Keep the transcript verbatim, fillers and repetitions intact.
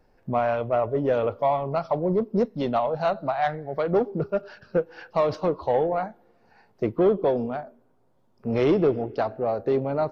mà và bây giờ là con nó không có giúp giúp gì nổi hết, mà ăn cũng phải đút nữa. thôi thôi khổ quá. Thì cuối cùng á, nghĩ được một chập rồi Tiên mới nói